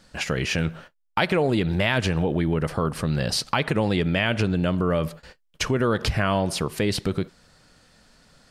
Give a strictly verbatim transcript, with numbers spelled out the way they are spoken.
administration, I could only imagine what we would have heard from this. I could only imagine the number of Twitter accounts or Facebook